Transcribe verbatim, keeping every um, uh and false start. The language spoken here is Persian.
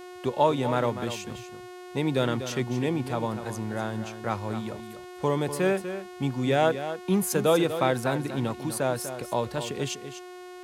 دعای مرا بشنو. نمیدانم چگونه میتوان از این رنج رهایی یافت. پرومته میگوید این صدای فرزند ایناکوس است که آتش عشق